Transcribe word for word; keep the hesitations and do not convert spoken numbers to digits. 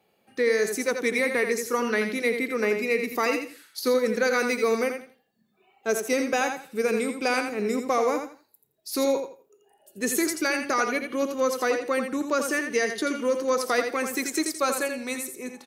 uh, see the period that is from nineteen eighty to nineteen eighty-five. So Indira Gandhi government has came back with a new plan and new power. So the sixth plan target growth was five point two percent. The actual growth was five point six six percent, means it